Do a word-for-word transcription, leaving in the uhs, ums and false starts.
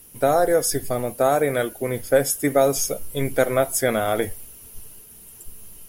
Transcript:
Ontario si fa notare in alcuni festivals internazionali.